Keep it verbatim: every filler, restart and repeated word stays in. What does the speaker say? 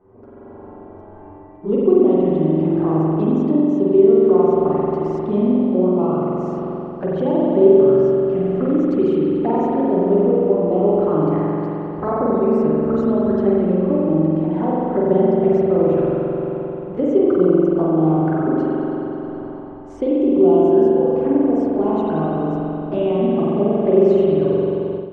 Liquid nitrogen can cause instant severe frostbite to skin or eyes. A jet of vapors can freeze tissue faster than liquid or metal contact. Proper use of personal protective equipment can help prevent exposure. This includes a lab coat, safety glasses or chemical splash goggles, and a full face shield.